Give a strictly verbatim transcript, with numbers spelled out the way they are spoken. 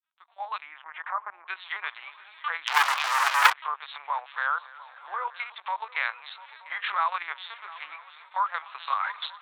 The qualities which accompany this unity, praiseworthy humanity, purpose and welfare, loyalty to public ends, mutuality of sympathy, are emphasized.